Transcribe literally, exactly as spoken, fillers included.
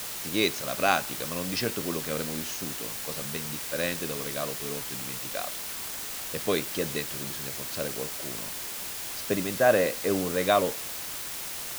esperienza, la pratica, ma non di certo quello che avremmo vissuto, cosa ben differente da un regalo poi rotto e dimenticato. E poi chi ha detto che bisogna forzare qualcuno? Sperimentare è un regalo